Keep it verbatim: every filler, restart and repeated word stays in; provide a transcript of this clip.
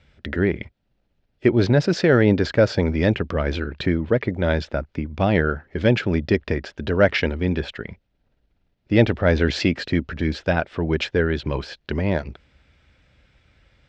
degree. It was necessary in discussing the enterpriser to recognize that the buyer eventually dictates the direction of industry. The enterpriser seeks to produce that for which there is most demand.